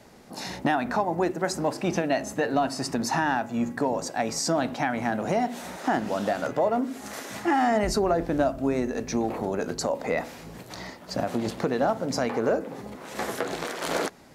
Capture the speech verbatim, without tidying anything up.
Now, in common with the rest of the mosquito nets that Life Systems have, you've got a side carry handle here and one down at the bottom, and it's all opened up with a draw cord at the top here. So if we just put it up and take a look,